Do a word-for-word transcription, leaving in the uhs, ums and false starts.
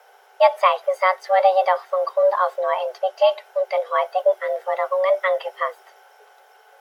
Ihr Zeichensatz wurde jedoch von Grund auf neu entwickelt und den heutigen Anforderungen angepasst.